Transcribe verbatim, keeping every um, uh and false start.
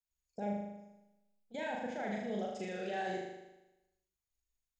So yeah, for sure. I definitely would love to. Yeah.